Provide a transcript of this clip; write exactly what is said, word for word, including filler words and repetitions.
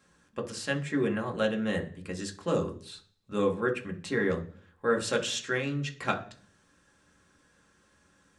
But the sentry would not let him in, because his clothes, though of rich material, were of such strange cut.